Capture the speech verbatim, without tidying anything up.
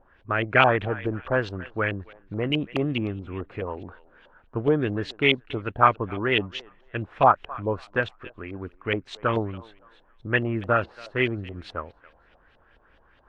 My guide had been present when many Indians were killed. The women escaped to the top of the ridge and fought most desperately with great stones, many thus saving themselves.